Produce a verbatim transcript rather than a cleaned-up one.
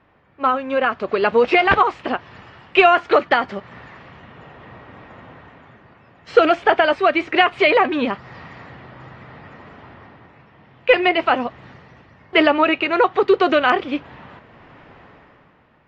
Ma ho ignorato quella voce, è la vostra, che ho ascoltato. Sono stata la sua disgrazia e la mia. Che me ne farò dell'amore che non ho potuto donargli?